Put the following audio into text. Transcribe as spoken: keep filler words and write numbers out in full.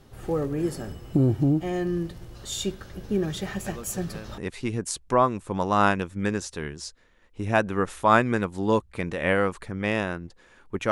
for a reason. Mm-hmm. And she, you know, she has that sense of... If he had sprung from a line of ministers, he had the refinement of look and air of command,